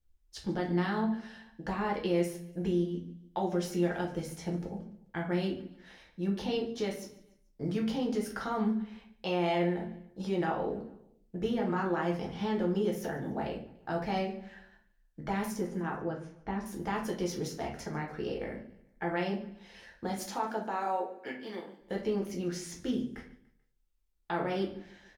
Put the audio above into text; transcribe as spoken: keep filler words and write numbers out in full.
But now God is the overseer of this temple. All right. You can't just you can't just come and, you know, be in my life and handle me a certain way. Okay. That's just not what that's that's a disrespect to my creator. All right. Let's talk about the things you speak. All right.